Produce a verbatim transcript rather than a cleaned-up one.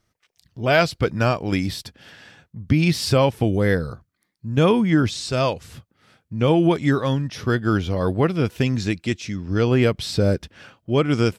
Last but not least, be self-aware. Know yourself. Know what your own triggers are. What are the things that get you really upset? What are the